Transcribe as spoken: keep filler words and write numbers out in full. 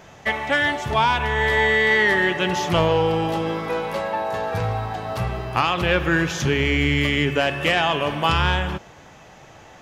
It turns whiter than snow. I'll never see that gal of mine.